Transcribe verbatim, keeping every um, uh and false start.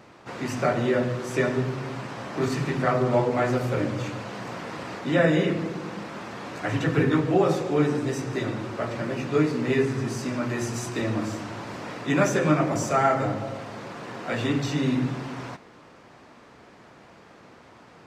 estaria sendo crucificado logo mais à frente. E aí, a gente aprendeu boas coisas nesse tempo, praticamente dois meses em cima desses temas. E na semana passada, a gente